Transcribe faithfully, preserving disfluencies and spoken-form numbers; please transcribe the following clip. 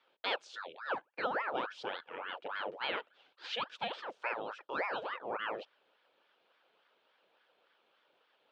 It's our website around the web. ShipStation Fellows,